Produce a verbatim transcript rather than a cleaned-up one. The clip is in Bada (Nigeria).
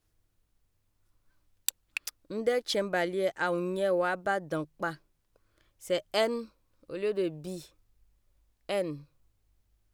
Ndé tiembalié awunyé waba dankpa, c'est N au lieu de B. N.